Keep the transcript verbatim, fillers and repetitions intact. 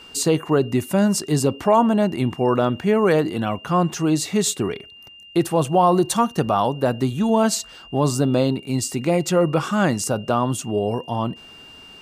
Sacred defense is a prominent, important period in our country's history. It was widely talked about that the U S was the main instigator behind Saddam's war on